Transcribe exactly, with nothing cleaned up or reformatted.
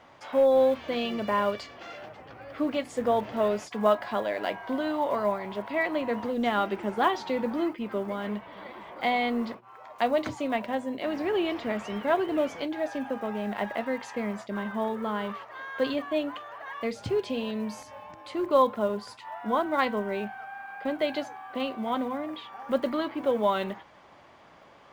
whole thing about who gets the goalpost, what color, like blue or orange. Apparently they're blue now because last year the blue people won. And I went to see my cousin. It was really interesting. Probably the most interesting football game I've ever experienced in my whole life. But you think, there's two teams, two goalposts, one rivalry. Couldn't they just paint one orange? But the blue people won.